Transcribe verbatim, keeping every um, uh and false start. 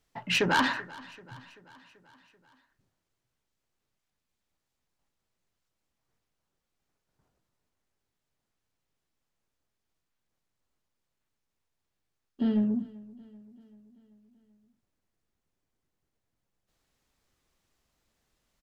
是吧？是吧？是吧？是吧？是吧？是吧？嗯